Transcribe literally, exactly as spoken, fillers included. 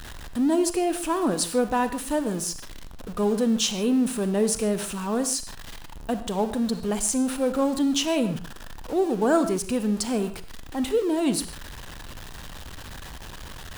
A nosegay of flowers for a bag of feathers, a golden chain for a nosegay of flowers, a dog and a blessing for a golden chain. All the world is give and take, and who knows